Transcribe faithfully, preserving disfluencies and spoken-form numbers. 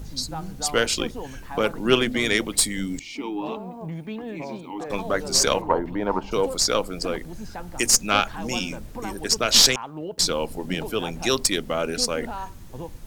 especially, but really being able to show up, it always comes back to self, right? Being able to show up for self, and it's like, it's not me, it's not shaming yourself or being feeling guilty about it. It's like,